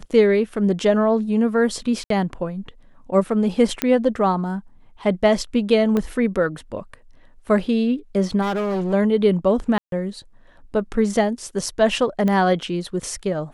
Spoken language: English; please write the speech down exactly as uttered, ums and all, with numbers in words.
theory from the general university standpoint, or from the history of the drama, had best begin with Freeburg's book, for he is not only learned in both matters, but presents the special analogies with skill.